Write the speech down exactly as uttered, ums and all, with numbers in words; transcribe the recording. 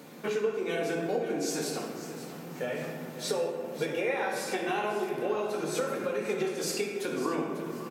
What you're looking at is an open system. Okay? So the gas can not only boil to the surface, but it can just escape to the room.